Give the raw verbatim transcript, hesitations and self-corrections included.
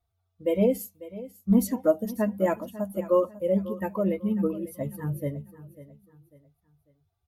Berez, berez, meza protestanteak ospatzeko eraikitako lehenengo eliza izan zen.